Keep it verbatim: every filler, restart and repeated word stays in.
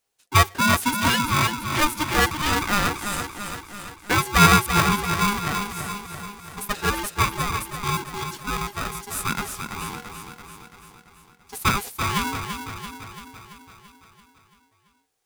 If Missus Mainhead has to go behind us, as well as going behind us, is the hardest part that is possibly trying for us to satisfy. To satisfy.